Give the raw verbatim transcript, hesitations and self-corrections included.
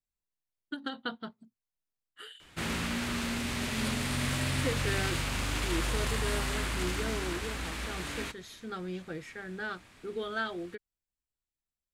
确实，你说这个问题又又好像确实是那么一回事儿。那如果那五个